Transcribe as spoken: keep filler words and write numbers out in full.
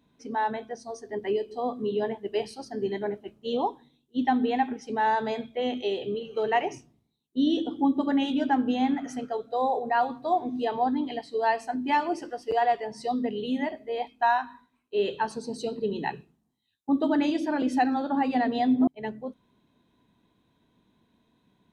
Aproximadamente son setenta y ocho millones de pesos en dinero en efectivo y también aproximadamente eh, mil dólares. Y junto con ello también se incautó un auto, un Kia Morning, en la ciudad de Santiago y se procedió a la detención del líder de esta eh, asociación criminal. Junto con ello se realizaron otros allanamientos en Ancud.